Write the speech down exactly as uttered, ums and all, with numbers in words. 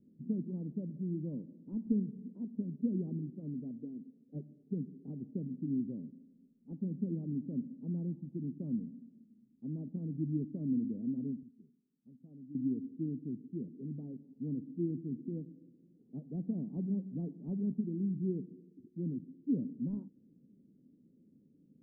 church when I was seventeen years old. I can't, I can't tell you how many sermons I've done at, since I was seventeen years old. I can't tell you how many sermons. I'm not interested in sermons. I'm not trying to give you a sermon today. I'm not interested. I'm trying to give you a spiritual shift. Anybody want a spiritual shift? Uh, that's all. I want, like, I want you to leave here with a shift, not